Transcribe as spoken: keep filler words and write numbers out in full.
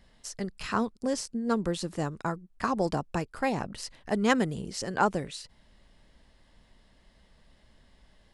and countless numbers of them are gobbled up by crabs, anemones, and others.